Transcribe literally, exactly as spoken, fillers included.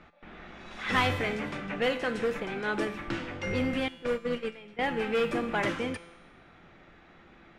Hi friends, welcome to Cinema Buzz. Indian two-wheel இந்த விவேகம் படத்தின்